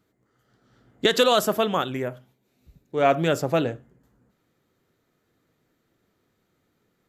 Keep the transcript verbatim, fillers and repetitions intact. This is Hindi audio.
या चलो असफल मान लिया, कोई आदमी असफल है,